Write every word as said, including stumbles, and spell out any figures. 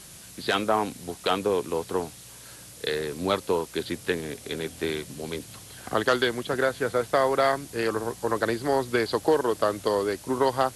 y se andan buscando los otros eh, muertos que existen en este momento. Alcalde, muchas gracias. A esta hora, eh, los organismos de socorro, tanto de Cruz Roja